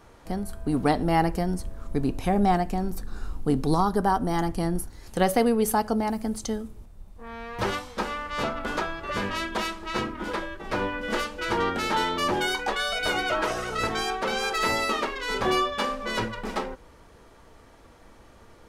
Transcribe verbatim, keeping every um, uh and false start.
We rent mannequins, we repair mannequins, we blog about mannequins. Did I say we recycle mannequins too?